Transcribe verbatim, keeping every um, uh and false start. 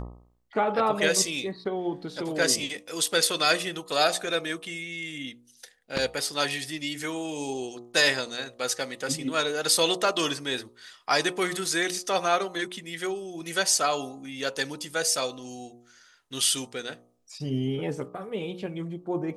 É Cada porque mundo assim, tem seu, tem é porque assim, seu... os personagens do clássico era meio que é, personagens de nível terra, né? Basicamente assim, não era, era só lutadores mesmo. Aí depois dos eles se tornaram meio que nível universal e até multiversal no, no Super, né? Sim, exatamente. É o nível de poder